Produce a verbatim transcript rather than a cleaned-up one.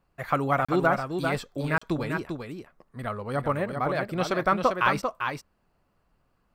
deja lugar a dudas, lugar a dudas y es una, y es tubería. una tubería. Mira, os lo voy a Mira, poner, voy a ¿vale? Poner, Aquí no ¿vale? se ve tanto, no se ve tanto ahí, ahí